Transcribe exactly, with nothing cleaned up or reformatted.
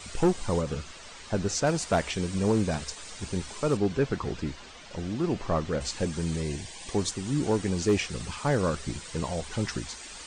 Pope, however, had the satisfaction of knowing that, with incredible difficulty, a little progress had been made towards the reorganization of the hierarchy in all countries.